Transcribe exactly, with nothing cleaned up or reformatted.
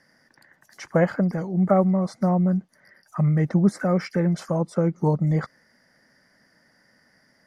Entsprechend der Umbaumaßnahmen am Medusa-Ausstellungsfahrzeug wurden nicht